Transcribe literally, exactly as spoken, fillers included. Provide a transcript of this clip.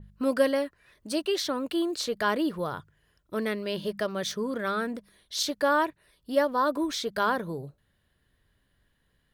मुग़ल, जेके शौक़ीन शिकारी हुआ, उन्हनि में हिक मशहूरु रांदि शिकारु या वाघु शिकारु हो।